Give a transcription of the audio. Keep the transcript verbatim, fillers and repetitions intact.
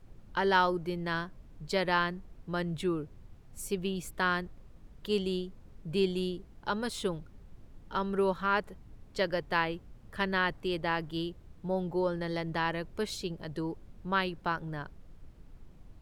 ꯑꯂꯥꯎꯗꯤꯟꯅ ꯖꯔꯥꯟ, ꯃꯟꯖꯨꯔ, ꯁꯤꯚꯤꯁ꯭ꯇꯥꯟ, ꯀꯤꯂꯤ, ꯗꯤꯜꯂꯤ ꯑꯃꯁꯨꯡ ꯑꯝꯔꯣꯍꯥꯗ ꯆꯒꯇꯥꯏ ꯈꯥꯅꯥꯇꯦꯗꯒꯤ ꯃꯣꯡꯒꯣꯜꯅ ꯂꯥꯟꯗꯥꯔꯛꯄꯁꯤꯡ ꯑꯗꯨ ꯃꯥꯏ ꯄꯥꯛꯅ